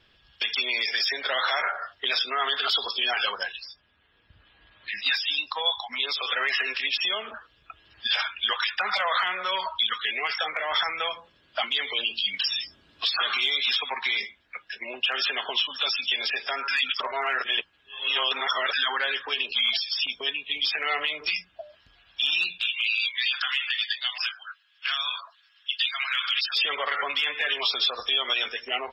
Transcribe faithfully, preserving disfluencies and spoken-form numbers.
de quienes deseen trabajar en las, nuevamente en las oportunidades laborales. El día cinco comienza otra vez la inscripción. La, los que están trabajando y los que no están trabajando también pueden inscribirse. O sea que eso porque muchas veces nos consultan si quienes están informados de los trabajadores laborales pueden inscribirse. Sí, pueden inscribirse nuevamente y inmediatamente que tengamos depurado y tengamos la autorización correspondiente haremos el sorteo mediante plano